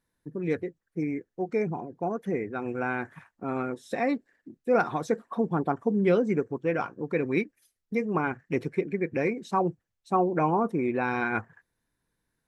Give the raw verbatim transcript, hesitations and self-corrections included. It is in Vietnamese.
phân liệt ấy, thì ok họ có thể rằng là ờ, sẽ, tức là họ sẽ không hoàn toàn không nhớ gì được một giai đoạn, ok đồng ý. Nhưng mà để thực hiện cái việc đấy xong, sau đó thì là